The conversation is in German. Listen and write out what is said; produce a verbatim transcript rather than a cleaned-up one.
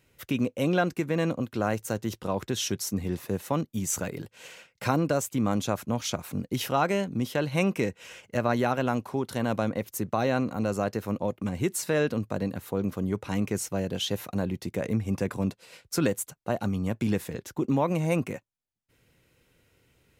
gegen England gewinnen und gleichzeitig braucht es Schützenhilfe von Israel. Kann das die Mannschaft noch schaffen? Ich frage Michael Henke. Er war jahrelang Co-Trainer beim F C Bayern an der Seite von Ottmar Hitzfeld und bei den Erfolgen von Jupp Heynckes war er der Chefanalytiker im Hintergrund, zuletzt bei Arminia Bielefeld. Guten Morgen, Herr Henke.